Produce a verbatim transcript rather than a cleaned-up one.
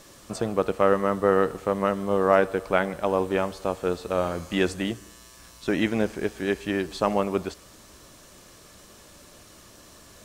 But if I remember, if I remember right, the Clang L L V M stuff is uh, B S D. So even if if if you if someone would